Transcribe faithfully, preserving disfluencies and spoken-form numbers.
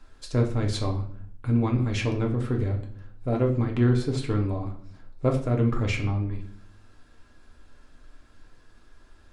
Death I saw, and one I shall never forget, that of my dear sister-in-law, left that impression on me.